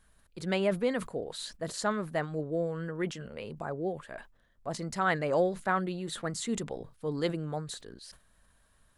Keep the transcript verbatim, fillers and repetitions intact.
It may have been, of course, that some of them were worn originally by water, but in time they all found a use when suitable for living monsters.